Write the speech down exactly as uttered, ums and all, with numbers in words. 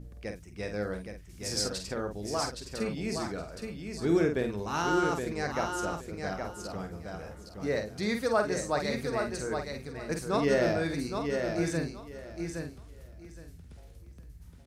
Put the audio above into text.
get it together and get it together. This is such terrible luck. Two years ago, two years we would have been laughing our guts up about what's going on. Yeah. Do you feel like this is like Anchorman two? It's not that the movie isn't isn't.